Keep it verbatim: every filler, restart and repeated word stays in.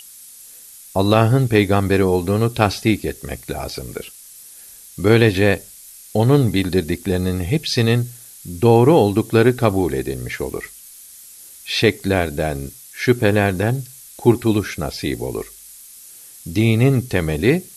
Allah'ın peygamberi olduğunu tasdik etmek lazımdır. Böylece onun bildirdiklerinin hepsinin doğru oldukları kabul edilmiş olur. Şeklerden, şüphelerden kurtuluş nasip olur. Dinin temeli